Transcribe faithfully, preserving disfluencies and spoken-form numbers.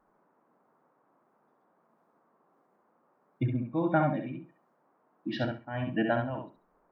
If we go down a bit, we shall find the download.